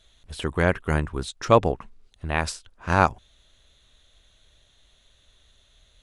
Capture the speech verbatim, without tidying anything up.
Mister Gradgrind was troubled and asked how.